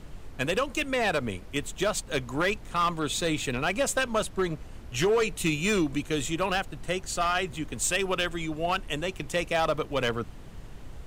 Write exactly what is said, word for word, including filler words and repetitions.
And they don't get mad at me. It's just a great conversation. And I guess that must bring joy to you because you don't have to take sides. You can say whatever you want, and they can take out of it whatever.